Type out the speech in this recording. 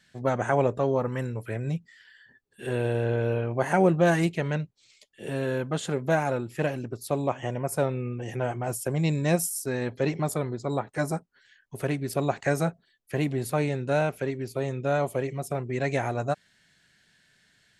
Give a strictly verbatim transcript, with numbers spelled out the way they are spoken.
وبقى بحاول اطور منه، فاهمني؟ أه وبحاول بقى ايه كمان، أه بشرف بقى على الفرق اللي بتصلح. يعني مثلا احنا مقسمين الناس، آه، فريق مثلا بيصلح كذا، وفريق بيصلح كذا، فريق بيصين ده، فريق بيصين ده، وفريق مثلا بيراجع على ده.